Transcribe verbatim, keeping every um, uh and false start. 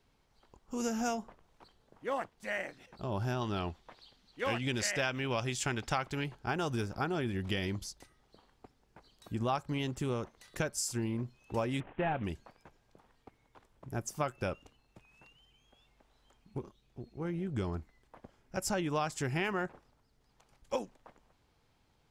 Who the hell? You're dead. Oh, hell no. You're Are you gonna dead. stab me while he's trying to talk to me? I know this. I know your games. You lock me into a cutscene while you stab me. That's fucked up. Wh where are you going? That's how you lost your hammer. Oh!